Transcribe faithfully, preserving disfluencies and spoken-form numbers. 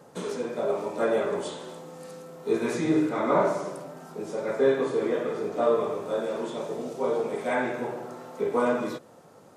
Presenta la montaña rusa. Es decir, jamás en Zacatecas se había presentado la montaña rusa como un juego mecánico que puedan disfrutar.